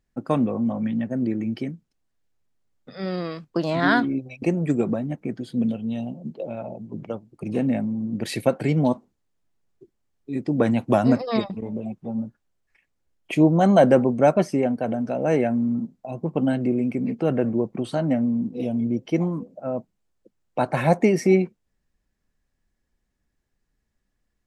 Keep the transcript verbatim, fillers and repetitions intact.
account dong Naomi-nya kan di LinkedIn. Hmm, punya. Di LinkedIn juga banyak itu sebenarnya uh, beberapa pekerjaan yang bersifat remote. Itu banyak banget Mm-mm. gitu, banyak banget. Cuman ada beberapa sih yang kadang-kala yang aku pernah di LinkedIn itu ada dua perusahaan yang yang bikin uh, patah hati sih.